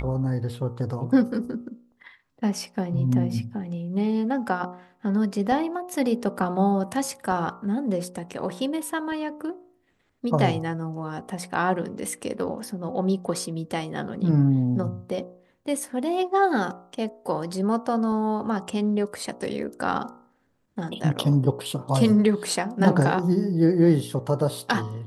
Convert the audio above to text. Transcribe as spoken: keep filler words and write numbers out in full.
ことはないでしょうけど。確かうに確ん。かにね。なんか、あの時代祭りとかも確か何でしたっけ、お姫様役みたいはい。なのが確かあるんですけど、そのおみこしみたいなのうに乗っん。て。で、それが結構地元の、まあ、権力者というか、なんだろ権力者。う。はい。権力者ななんか、んか、ゆ、ゆ由緒正しあ、き